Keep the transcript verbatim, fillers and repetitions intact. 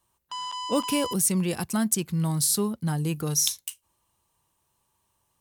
Oke osimiri Atlantic nọ nso na Lagos.